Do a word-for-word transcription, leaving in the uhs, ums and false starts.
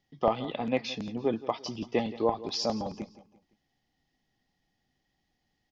Paris annexe une nouvelle partie du territoire de Saint-Mandé.